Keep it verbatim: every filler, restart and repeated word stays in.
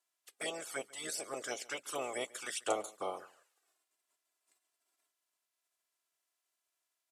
Ich bin für diese Unterstützung wirklich dankbar.